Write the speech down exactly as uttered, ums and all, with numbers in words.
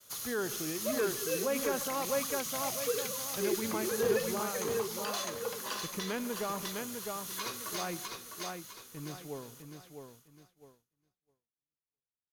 spiritually, that you wake us up, wake us up, and that we might live life to commend the gospel, commend the gospel, light, light in this world, in this world, in this world.